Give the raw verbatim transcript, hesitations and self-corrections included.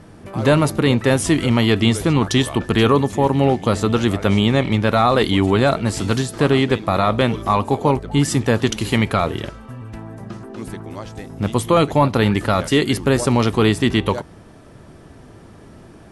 Dermaspray Intensive ima jedinstvenu čistu prirodnu formulu koja sadrži vitamine, minerale i ulja, ne sadrži steroide, paraben, alkohol i sintetičke hemikalije. Ne postoje kontraindikacije i sprej se može koristiti tokom